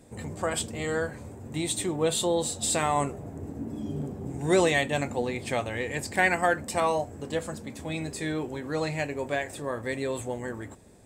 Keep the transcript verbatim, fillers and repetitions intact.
compressed air. These two whistles sound really identical to each other. It's kind of hard to tell the difference between the two. We really had to go back through our videos when we were recording.